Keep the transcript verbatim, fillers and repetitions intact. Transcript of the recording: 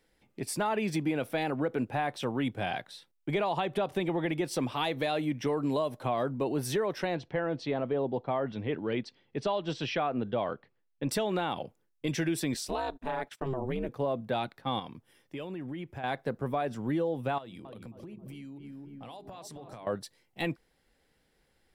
It's not easy being a fan of ripping packs or repacks. We get all hyped up thinking we're going to get some high-value Jordan Love card, but with zero transparency on available cards and hit rates, it's all just a shot in the dark. Until now, introducing Slab Packs from arena club dot com, the only repack that provides real value, a complete view on all possible cards, and